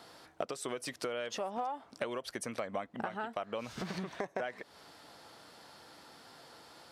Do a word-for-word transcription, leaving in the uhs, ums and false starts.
A to sú veci, ktoré... Čoho? Európskej centrálnej banky, banky, pardon. Tak